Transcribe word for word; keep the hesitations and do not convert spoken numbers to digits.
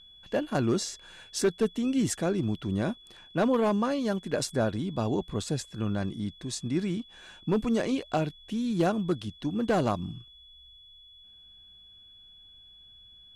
dan halus serta tinggi sekali mutunya, namun ramai yang tidak sedari bahawa proses tenunan itu sendiri mempunyai arti yang begitu mendalam.